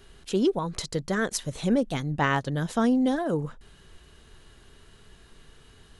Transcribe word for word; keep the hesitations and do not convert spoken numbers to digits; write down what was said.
She wanted to dance with him again bad enough, I know.